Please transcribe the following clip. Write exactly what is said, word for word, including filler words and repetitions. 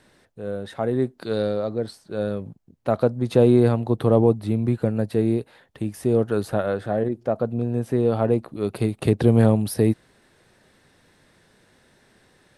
अ, शारीरिक अ, अगर स- अ, ताकत भी चाहिए हमको, थोड़ा बहुत जिम भी करना चाहिए ठीक से। और शा- शारीरिक ताकत मिलने से हर एक खे, क्षेत्र में हम सही